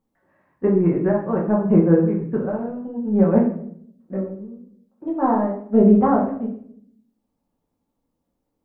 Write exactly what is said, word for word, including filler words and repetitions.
Tại vì đang ở trong thế giới bỉm sữa nhiều ấy. Đúng. Nhưng mà bởi vì tao ở trong